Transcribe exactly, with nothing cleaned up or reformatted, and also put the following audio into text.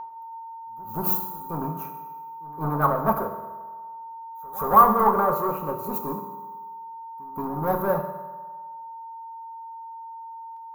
this image in another letter. So while the organisation existed, they never